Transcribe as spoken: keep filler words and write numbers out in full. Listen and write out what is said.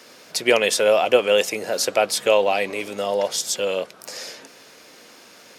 To be honest, I don't, I don't really think that's a bad scoreline, even though I lost. So